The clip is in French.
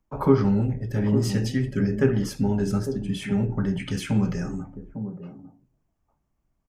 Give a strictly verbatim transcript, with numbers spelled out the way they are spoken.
Kojong est à l'initiative de l'établissement des institutions pour l'éducation moderne.